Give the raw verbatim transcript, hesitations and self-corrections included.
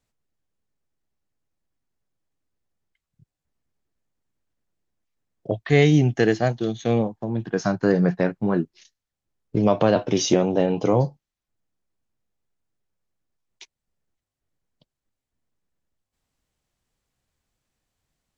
Ok, interesante, es una forma interesante de meter como el, el mapa de la prisión dentro.